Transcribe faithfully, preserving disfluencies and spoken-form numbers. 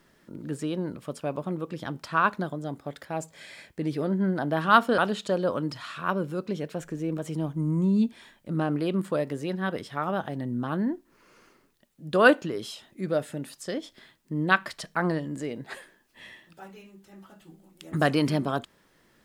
gesehen, vor zwei Wochen, wirklich am Tag nach unserem Podcast, bin ich unten an der Havel-Ladestelle und habe wirklich etwas gesehen, was ich noch nie in meinem Leben vorher gesehen habe. Ich habe einen Mann, deutlich über fünfzig, nackt angeln sehen. Bei den Temperaturen. Jetzt. Bei den Temperaturen.